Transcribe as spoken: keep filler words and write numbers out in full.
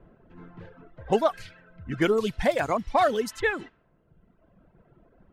Oh look, you get early payout on parlays too!